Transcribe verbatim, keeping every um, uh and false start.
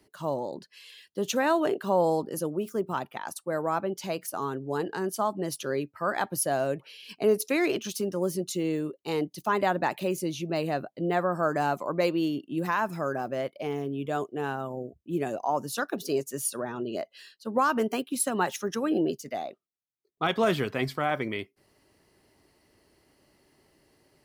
Cold. The Trail Went Cold is a weekly podcast where Robin takes on one unsolved mystery per episode, and it's very interesting to listen to and to find out about cases you may have never heard of, or maybe you have heard of it and you don't know, you know, all the circumstances surrounding it. So Robin, thank you so much for joining me today. My pleasure. Thanks for having me.